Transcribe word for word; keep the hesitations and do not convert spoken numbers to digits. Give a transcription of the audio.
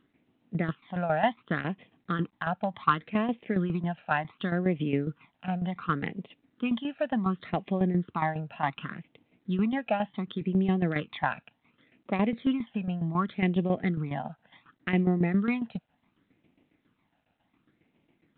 the Floresta on Apple Podcasts for leaving a five-star review and a comment. Thank you for the most helpful and inspiring podcast. You and your guests are keeping me on the right track. Gratitude is seeming more tangible and real. I'm remembering to